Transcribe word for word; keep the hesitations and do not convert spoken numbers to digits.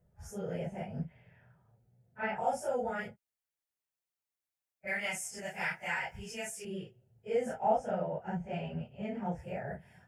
absolutely a thing. I also want awareness to the fact that P T S D is also a thing in healthcare.